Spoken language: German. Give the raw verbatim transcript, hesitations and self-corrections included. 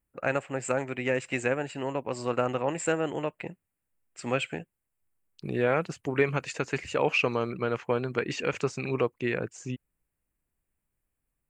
einer von euch sagen würde, ja, ich gehe selber nicht in Urlaub, also soll der andere auch nicht selber in Urlaub gehen? Zum Beispiel? Ja, das Problem hatte ich tatsächlich auch schon mal mit meiner Freundin, weil ich öfters in Urlaub gehe als sie.